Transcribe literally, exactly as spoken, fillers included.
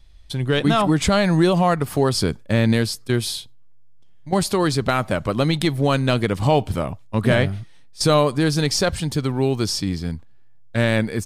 Great. We, no. We're trying real hard to force it, and there's there's more stories about that. But let me give one nugget of hope, though. Okay, yeah. So there's an exception to the rule this season, and it's